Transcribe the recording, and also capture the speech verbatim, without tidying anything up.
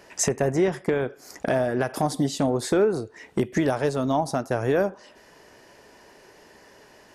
C'est-à-dire que euh, la transmission osseuse et puis la résonance intérieure